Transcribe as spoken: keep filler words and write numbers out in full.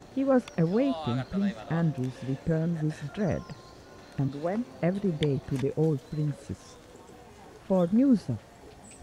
He was awaiting Prince Andrew's return with dread, and went every day to the old prince's for news of